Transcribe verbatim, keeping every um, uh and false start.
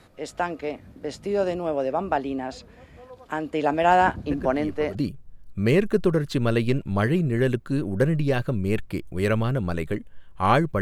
Estanque, vestido de nuevo de bambalinas, ante la mirada imponente. மேற்கு தொடர்ச்சி மலையின் மழை நிழலுக்கு உடனடியாக மேற்கே உயரமான மலைகள், ஆழ்ப